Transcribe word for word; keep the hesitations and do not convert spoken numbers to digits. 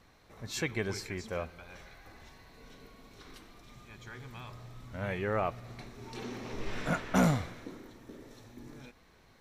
It should get his feet though. Yeah, drag him out. Alright, you're up.